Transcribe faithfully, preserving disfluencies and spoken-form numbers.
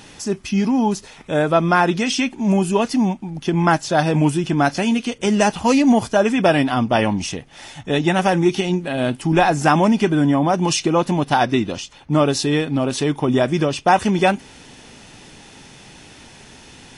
پیروز و مرگش یک موضوعاتی که مطرحه موضوعی که مطرحه اینه که علتهای مختلفی برای این امر بیان میشه. یه نفر میگه که این طوله از زمانی که به دنیا اومد مشکلات متعددی داشت، نارسایی نارسایی کلیوی داشت. برخی میگن